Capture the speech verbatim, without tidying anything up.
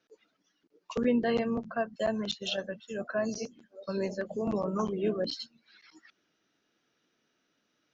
kuba indahemuka byampesheje agaciro kandi nkomeza kuba umuntu wiyubashye